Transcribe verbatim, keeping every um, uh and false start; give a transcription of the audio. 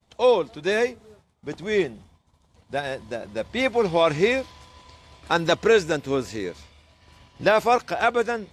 all today between the, the, the people who are here and the president who is here. لا فرق أبدا